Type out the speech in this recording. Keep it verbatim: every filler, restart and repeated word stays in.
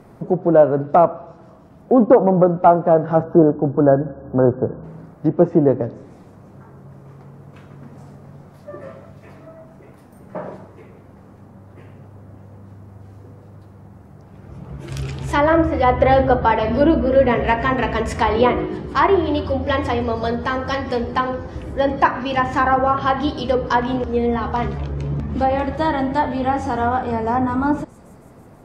kumpulan rentap untuk membentangkan hasil kumpulan mereka. Dipersilakan. Salam sejahtera kepada guru-guru dan rakan-rakan sekalian. Hari ini kumpulan saya membentangkan tentang rentak bira Sarawak Hagi Hidup Agi Nyelapan. Biodata rentak bira Sarawak ialah nama